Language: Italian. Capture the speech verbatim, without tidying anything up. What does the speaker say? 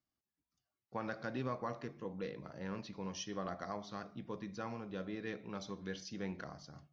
Quando accadeva qualche problema e non si conosceva la causa, ipotizzavano di avere una sovversiva in casa.